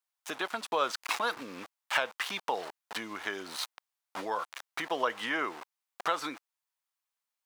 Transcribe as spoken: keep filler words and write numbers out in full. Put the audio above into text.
The difference was Clinton had people do his work. People like you. President